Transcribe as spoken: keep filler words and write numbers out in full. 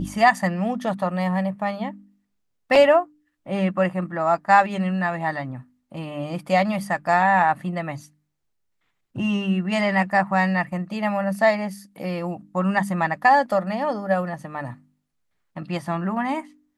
y se hacen muchos torneos en España, pero, eh, por ejemplo, acá vienen una vez al año. Eh, este año es acá a fin de mes. Y vienen acá, juegan en Argentina, en Buenos Aires, eh, u- por una semana. Cada torneo dura una semana. Empieza un lunes